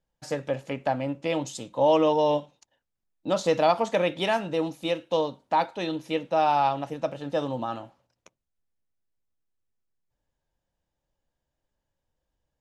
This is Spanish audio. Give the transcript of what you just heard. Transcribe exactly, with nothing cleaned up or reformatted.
ser perfectamente un psicólogo, no sé, trabajos que requieran de un cierto tacto y un cierta una cierta presencia de un humano.